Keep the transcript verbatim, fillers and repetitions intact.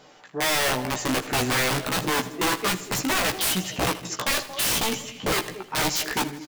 Wow, mister Freeze, man. It, it, it's, it's not a cheesecake. It's called cheesecake ice cream.